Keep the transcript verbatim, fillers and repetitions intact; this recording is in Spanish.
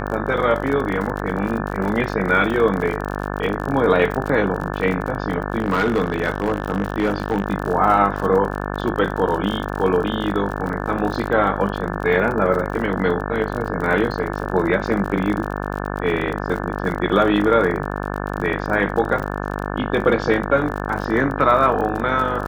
bastante rápido, digamos que en un, en un escenario donde es como de la época de los ochenta, si no estoy mal, donde ya todos están vestidos así con tipo afro, súper colorido, con esta música ochentera. La verdad es que me, me gustan esos escenarios, se, se podía sentir, eh, sentir la vibra de, de esa época, y te presentan así de entrada una,